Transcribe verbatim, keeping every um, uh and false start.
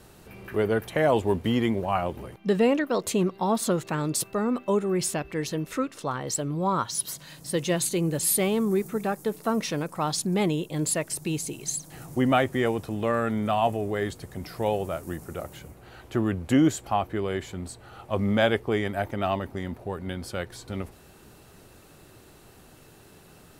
where their tails were beating wildly. The Vanderbilt team also found sperm odoreceptors in fruit flies and wasps, suggesting the same reproductive function across many insect species. We might be able to learn novel ways to control that reproduction, to reduce populations of medically and economically important insects. And